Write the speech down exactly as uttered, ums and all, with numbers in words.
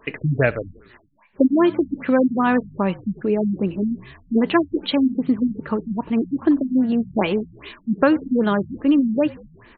sixty-seven. In light of the coronavirus crisis we are living in, and the drastic changes in horticulture happening up and down the U K, we both realise that bringing waste